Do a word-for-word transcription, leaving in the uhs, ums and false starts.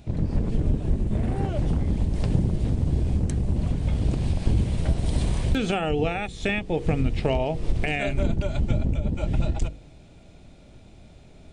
This is our last sample from the trawl, and